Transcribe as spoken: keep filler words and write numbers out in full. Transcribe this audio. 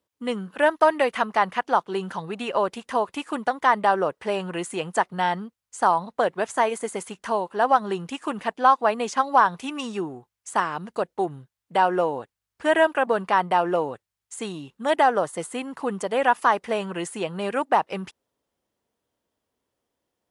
หนึ่ง. เริ่มต้นโดยทำการคัดลอกลิงก์ของวิดีโอ TikTok ที่คุณต้องการดาวน์โหลดเพลงหรือเสียงจากนั้น สอง. เปิดเว็บไซต์ TikTok และวางลิงก์ที่คุณคัดลอกไว้ในช่องว่างที่มีอยู่ สาม. กดปุ่มดาวน์โหลดเพื่อเริ่มกระบวนการดาวน์โหลด สี่. เมื่อดาวน์โหลดเสร็จสิ้นคุณจะได้รับไฟล์เพลงหรือเสียงในรูปแบบ เอ็ม พี